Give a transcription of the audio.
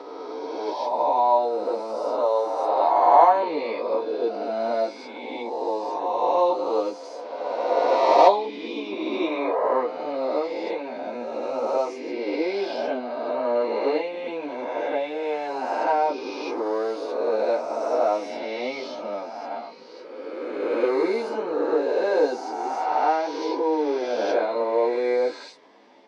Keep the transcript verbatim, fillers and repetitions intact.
all the self-harming goodness equals hopeless. Self-pity or condoning investigation or blaming Ukrainian saboteurs for the assassination attempt. The reason for this is actually generally